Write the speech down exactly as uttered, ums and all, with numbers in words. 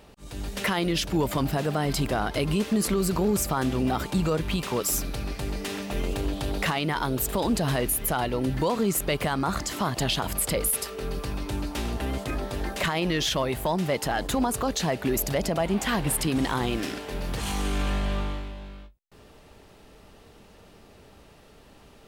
Keine Spur vom Vergewaltiger. Ergebnislose Großfahndung nach Igor Pikus. Keine Angst vor Unterhaltszahlung. Boris Becker macht Vaterschaftstest. Keine Scheu vorm Wetter. Thomas Gottschalk löst Wetter bei den Tagesthemen ein.